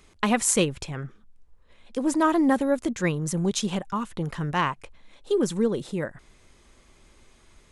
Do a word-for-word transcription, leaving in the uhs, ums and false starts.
I have saved him. It was not another of the dreams in which he had often come back. He was really here.